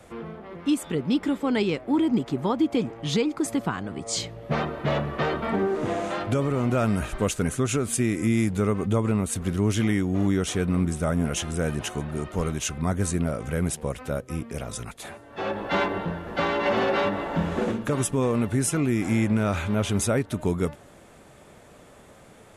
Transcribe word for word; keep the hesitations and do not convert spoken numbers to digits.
Ispred mikrofona je urednik i voditelj Željko Stefanović. Dobar vam dan, poštovani slušalci, i dobro nam se pridružili u još jednom izdanju našeg zajedničkog porodičnog magazina Vreme sporta i razonode. Kako smo napisali i na našem sajtu, koga